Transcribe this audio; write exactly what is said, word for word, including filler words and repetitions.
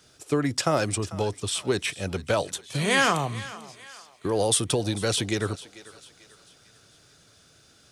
thirty times with both the switch and a belt. Damn. Girl also told the investigator her